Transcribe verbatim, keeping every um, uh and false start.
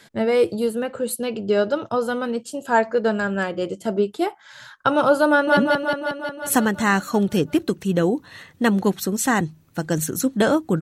ve yüzme kursuna gidiyordum. O zaman için farklı dönemlerdeydi tabii ki. Ama o zaman Samantha không thể tiếp tục thi đấu, nằm gục xuống sàn và cần sự giúp đỡ của